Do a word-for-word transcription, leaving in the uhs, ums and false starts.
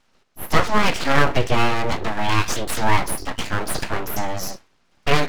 Stuff like how it began, the reaction to it, the consequences. And